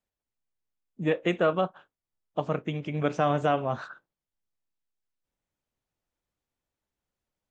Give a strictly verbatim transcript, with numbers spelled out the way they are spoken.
Ya itu apa, overthinking bersama-sama.